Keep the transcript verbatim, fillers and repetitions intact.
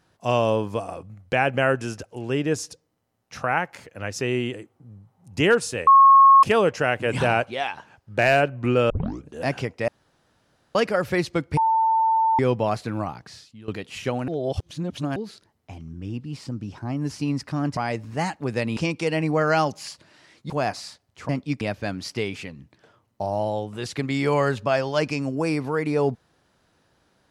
of uh, Bad Marriage's latest track, and I say, dare say, killer track at yeah, that. Yeah. Bad Blood. That kicked ass. Like our Facebook page, Boston Rocks. You'll get showing snips, nipples, and maybe some behind-the-scenes content. Try that with any. Can't get anywhere else. Quest Trent U K F M station. All this can be yours by liking Wave Radio.